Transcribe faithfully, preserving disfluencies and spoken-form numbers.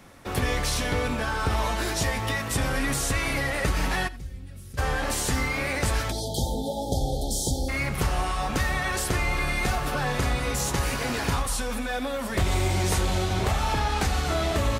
Picture now, shake it till you see it, and fantasies. Promise me a place in your house of memories.